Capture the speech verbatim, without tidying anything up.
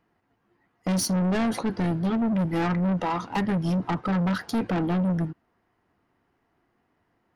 Elles sont l'œuvre d'un enlumineur lombard anonyme encore marqué par l'enluminure.